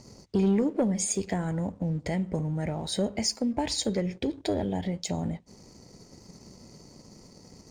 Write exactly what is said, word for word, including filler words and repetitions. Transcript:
Il lupo messicano, un tempo numeroso, è scomparso del tutto dalla regione.